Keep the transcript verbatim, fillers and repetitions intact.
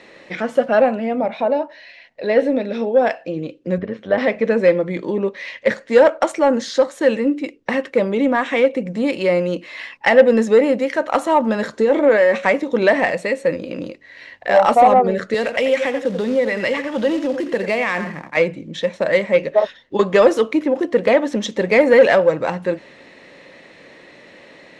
حاسة فعلا ان هي مرحلة لازم اللي هو يعني ندرس لها كده زي ما بيقولوا اختيار اصلا الشخص اللي انت هتكملي معاه حياتك دي. يعني انا بالنسبة لي دي كانت اصعب من اختيار حياتي كلها اساسا يعني. هو اصعب من فعلا اختيار اي حاجة في الدنيا، لان اي حاجة في الدنيا انت ممكن ترجعي عنها عادي، مش هيحصل اي حاجة. بالظبط. والجواز اوكي انت ممكن ترجعي، بس مش هترجعي زي الاول بقى،